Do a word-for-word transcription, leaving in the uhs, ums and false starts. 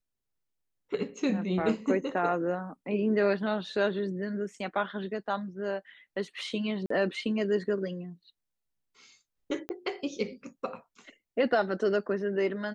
Epá, Tadinha. coitada. E ainda hoje nós às vezes dizemos assim, epá, resgatámos a, as peixinhas, a peixinha das galinhas. Ai, é que tá. Eu estava toda a coisa da irmã